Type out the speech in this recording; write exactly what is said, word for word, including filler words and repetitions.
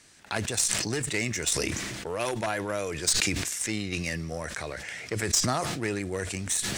I just live dangerously, row by row, just keep feeding in more color. If it's not really working,